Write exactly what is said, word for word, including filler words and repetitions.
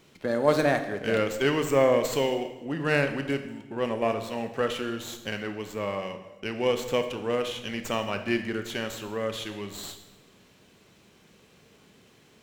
It wasn't accurate. Though. Yes, it was. Uh, so we ran. We did run a lot of zone pressures, and it was. Uh, it was tough to rush. Anytime I did get a chance to rush, it was.